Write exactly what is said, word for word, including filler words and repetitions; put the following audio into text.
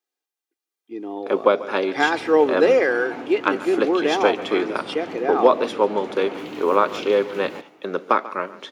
You know, a web page, pastor over um, there, getting and a good flick word you straight out. to that. Check it but out. What this one will do, it will actually open it in the background.